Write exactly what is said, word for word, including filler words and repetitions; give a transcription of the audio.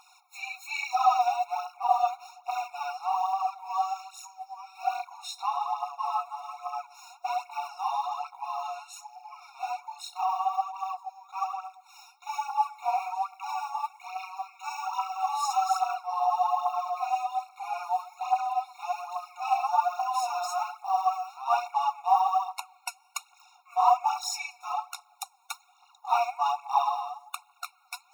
Mamacita, ay mamá.